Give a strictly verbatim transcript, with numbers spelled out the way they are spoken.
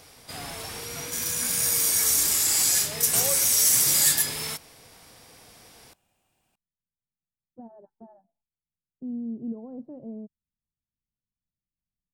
Claro, claro. Y, y luego eso, eh,